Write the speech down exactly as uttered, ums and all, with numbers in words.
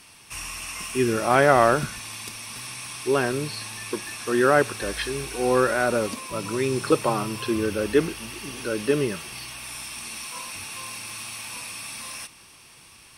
either I R lens for, for your eye protection, or add a, a green clip-on to your didymiums.